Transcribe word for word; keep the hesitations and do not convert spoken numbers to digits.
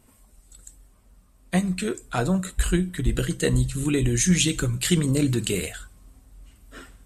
Encke a donc cru que les Britanniques voulaient le juger comme criminel de guerre.